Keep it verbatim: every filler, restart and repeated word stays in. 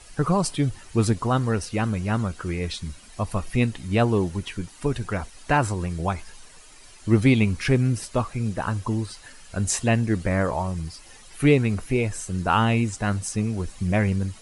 Her costume was a glamorous Yama-Yama creation of a faint yellow which would photograph dazzling white, revealing trim stockinged ankles and slender bare arms, framing face and eyes dancing with merriment